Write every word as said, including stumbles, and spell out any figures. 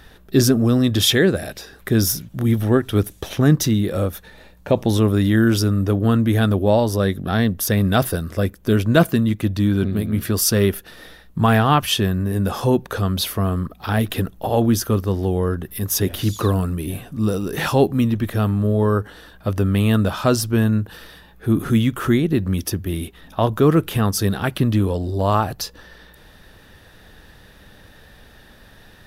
isn't willing to share that, because we've worked with plenty of couples over the years, and the one behind the wall is like, I ain't saying nothing. Like, there's nothing you could do that mm-hmm. make me feel safe. My option and the hope comes from, I can always go to the Lord and say, yes. keep growing me. L- help me to become more of the man, the husband who, who you created me to be. I'll go to counseling. I can do a lot.